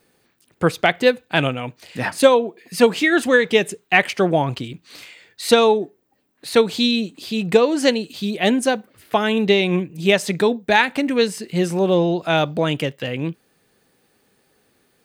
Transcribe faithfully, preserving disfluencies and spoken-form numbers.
perspective. I don't know. Yeah. So so here's where it gets extra wonky. So so he he goes and he, he ends up finding, he has to go back into his his little uh, blanket thing.